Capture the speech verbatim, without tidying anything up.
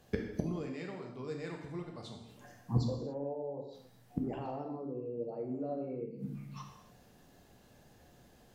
uno de enero, el dos de enero, ¿qué fue lo que pasó? Nosotros viajábamos de la isla de